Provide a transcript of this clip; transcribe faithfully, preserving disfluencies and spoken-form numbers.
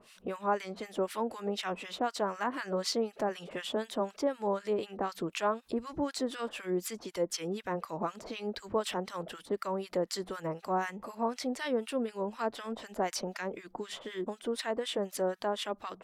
原花莲县卓峰国民小学校长拉罕罗信带领学生从建模、列印到组装，一步步制作属于自己的简易版口簧琴，突破传统竹制工艺的制作难关。口簧琴在原住民文化中承载情感与故事，从竹材的选择到小跑